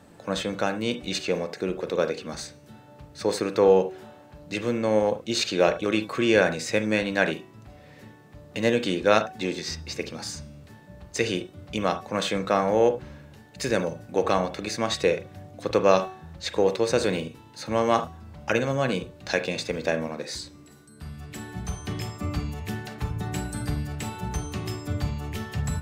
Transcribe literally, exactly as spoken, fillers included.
この瞬間に意識を持ってくることができます。そうすると自分の意識がよりクリアに鮮明になり、エネルギーが充実してきます。ぜひ今この瞬間をいつでも五感を研ぎ澄まして、言葉、思考を通さずにそのままありのままに体験してみたいものです。